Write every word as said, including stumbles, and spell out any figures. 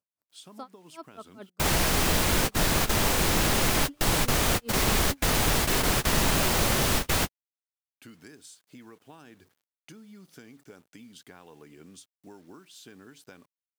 Some of those present To this he replied, "Do you think that these Galileans were worse sinners than